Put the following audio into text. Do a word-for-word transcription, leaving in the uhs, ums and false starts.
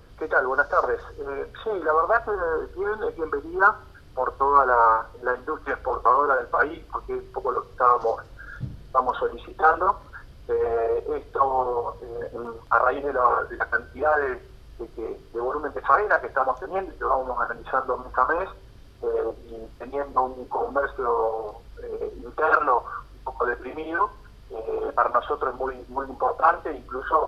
¿Qué tal? Buenas tardes. Eh, sí, la verdad que bien, es bienvenida por toda la, la industria exportadora del país, porque es un poco lo que estábamos, estábamos solicitando. Eh, esto eh, a raíz de la, de la cantidad de, de, de, de volumen de faena que estamos teniendo, que vamos analizando mes a mes, eh, y teniendo un comercio eh, interno un poco deprimido, eh, para nosotros es muy, muy importante, incluso